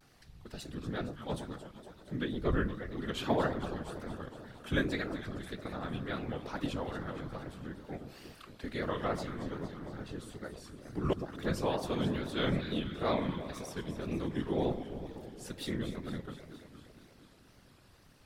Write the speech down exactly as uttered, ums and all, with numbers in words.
다시 누르면 꺼져요. 근데 이거를 우리가 샤워를 하면서 할 수 있는 거예요. 클렌징 같은 것도 있겠거나 아니면 뭐 바디 샤워를 하면서 할 수도 있고 되게 여러 가지 하실 수가 있습니다. 물론 그래서 저는 요즘 이 브라운 에스에스비 면도기로 습식 면도기를